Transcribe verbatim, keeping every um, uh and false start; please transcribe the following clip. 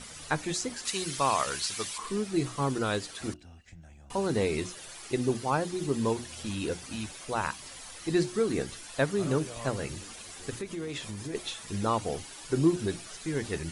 After sixteen bars of a crudely harmonized tune, Polonaise in the widely remote key of E flat. It is brilliant, every note telling, the figuration rich and novel, the movement spirited and